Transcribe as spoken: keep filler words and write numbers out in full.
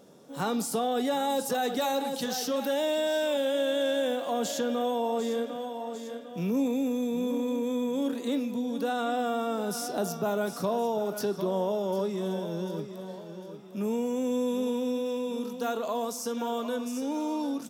همسایت اگر که شده آشنای نور، این بوده است از برکات دعای نور. در آسمان نور